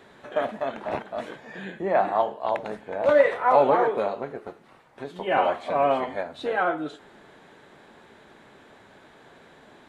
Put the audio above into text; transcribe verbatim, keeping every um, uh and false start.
Yeah, I'll I'll take that. Let me, I'll, oh, look I'll, at that! Look at the pistol yeah, collection uh, that you have. See, I was.